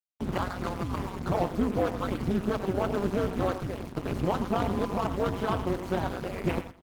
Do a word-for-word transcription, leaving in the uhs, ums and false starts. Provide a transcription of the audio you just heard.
Call two four three, two seven one to reserve your ticket. It's one-time hip-hop workshop this Saturday.